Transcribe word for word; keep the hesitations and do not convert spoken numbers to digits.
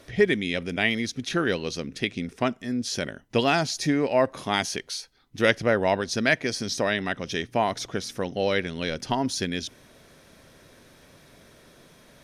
epitome of the nineties materialism taking front and center. The last two are classics. Directed by Robert Zemeckis and starring Michael J. Fox, Christopher Lloyd, and Lea Thompson, is